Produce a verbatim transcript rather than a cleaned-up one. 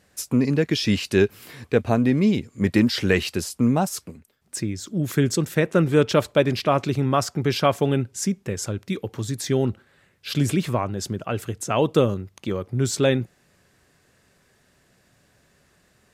in der Geschichte der Pandemie mit den schlechtesten Masken. C S U-Filz und Vetternwirtschaft bei den staatlichen Maskenbeschaffungen sieht deshalb die Opposition. Schließlich waren es mit Alfred Sauter und Georg Nüßlein